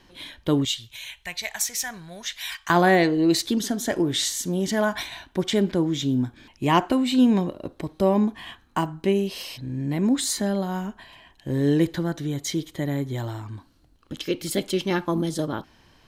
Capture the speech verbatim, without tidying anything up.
touží. Takže asi jsem muž, ale s tím jsem se už smířila, po čem toužím. Já toužím potom, abych nemusela litovat věcí, které dělám. Počkej, ty se chceš nějak omezovat.